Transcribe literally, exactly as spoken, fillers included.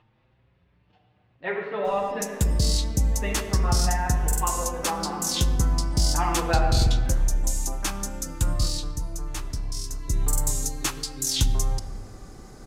Every so often, things from my past will pop up in my mind. I don't know about you.